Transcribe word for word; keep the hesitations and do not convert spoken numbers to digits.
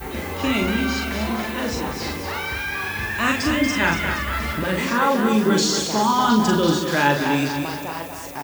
Kings and peasants. Accidents happen, but how we respond to those tragedies